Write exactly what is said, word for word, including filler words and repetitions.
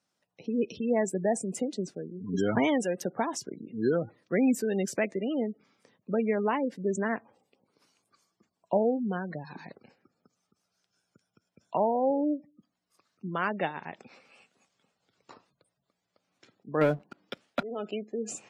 he he has the best intentions for you. His yeah. plans are to prosper you, yeah. bring you to an expected end. But your life does not. Oh my God. Oh my God. Bruh. We gonna keep this?